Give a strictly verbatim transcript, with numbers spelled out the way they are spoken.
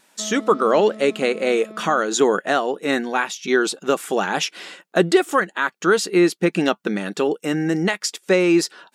Supergirl, aka Kara Zor-El, in last year's The Flash, a different actress is picking up the mantle in the next phase